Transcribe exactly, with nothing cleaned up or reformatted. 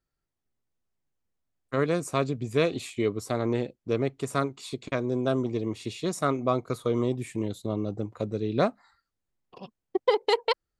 Öyle sadece bize işliyor bu. Sen hani demek ki sen kişi kendinden bilirmiş işi. Sen banka soymayı düşünüyorsun anladığım kadarıyla.